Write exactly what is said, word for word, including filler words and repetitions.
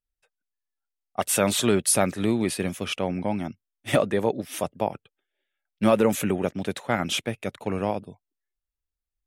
Att sen slå ut Saint Louis i den första omgången, ja, det var ofattbart. Nu hade de förlorat mot ett stjärnspäckat Colorado.